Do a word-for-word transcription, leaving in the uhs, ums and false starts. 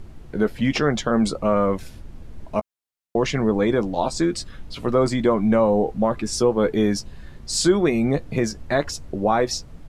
the future in terms of abortion-related lawsuits. So for those of you who don't know, Marcus Silva is suing his ex-wife's